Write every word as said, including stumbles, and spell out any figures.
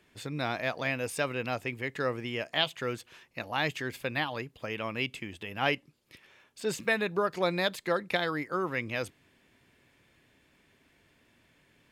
Uh, Atlanta seven to nothing victor over the uh, Astros in last year's finale played on a Tuesday night. Suspended Brooklyn Nets guard Kyrie Irving has